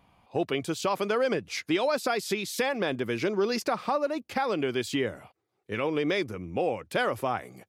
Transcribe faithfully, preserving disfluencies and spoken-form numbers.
hoping to soften their image. The O S I C Sandman division released a holiday calendar this year. It only made them more terrifying.